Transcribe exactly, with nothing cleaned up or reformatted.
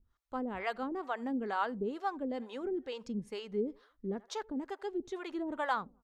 பல அழகான வண்ணங்களால் தெய்வங்களை மியூரல் பெயிண்டிங் செய்து லட்சக்கணக்குக்கு விற்று விடுகிறார்களாம்.